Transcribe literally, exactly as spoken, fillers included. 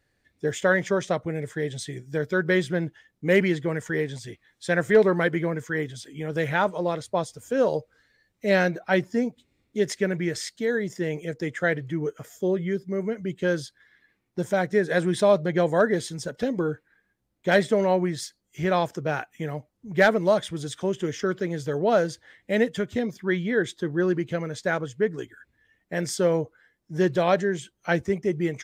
Their starting shortstop went into free agency. Their third baseman maybe is going to free agency. Center fielder might be going to free agency. You know, they have a lot of spots to fill. And I think it's going to be a scary thing if they try to do a full youth movement, because the fact is, as we saw with Miguel Vargas in September, guys don't always hit off the bat. You know, Gavin Lux was as close to a sure thing as there was, and it took him three years to really become an established big leaguer. And so the Dodgers, I think they'd be in